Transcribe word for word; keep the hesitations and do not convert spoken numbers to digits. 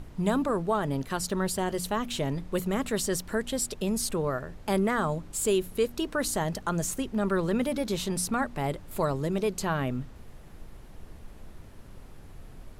Number one in customer satisfaction with mattresses purchased in-store. And now, save fifty percent on the Sleep Number Limited Edition Smart Bed for a limited time.